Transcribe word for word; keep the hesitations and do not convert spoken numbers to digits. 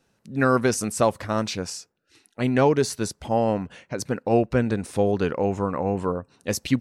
nervous and self-conscious. I notice this palm has been opened and folded over and over as pu-